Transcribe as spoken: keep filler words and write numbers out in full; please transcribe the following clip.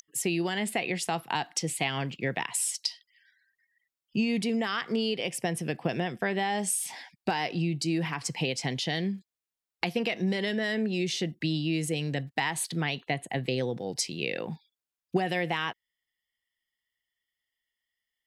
So you want to set yourself up to sound your best. You do not need expensive equipment for this, but you do have to pay attention. I think at minimum, you should be using the best mic that's available to you. Whether that